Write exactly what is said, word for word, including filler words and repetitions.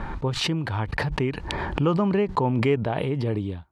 ᱯᱚᱪᱷᱤᱢ ᱜᱷᱟᱴ ᱠᱷᱟᱹᱛᱤᱨ ᱞᱚᱫᱚᱢ ᱨᱮ ᱠᱚᱢ ᱜᱮ ᱫᱟᱜ ᱮ ᱡᱟᱹᱲᱤᱭᱟ।